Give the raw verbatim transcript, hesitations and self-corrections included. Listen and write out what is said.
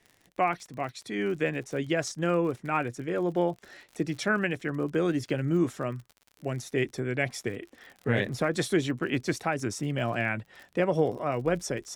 box to box two, then it's a yes, no. If not, it's available to determine if your mobility is going to move from one state to the next state, right? right. And so I just, as you, it just ties this email, and they have a whole uh, website